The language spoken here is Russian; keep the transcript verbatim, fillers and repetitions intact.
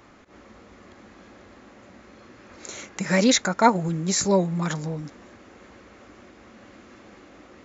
ты горишь как огонь ни слова марлон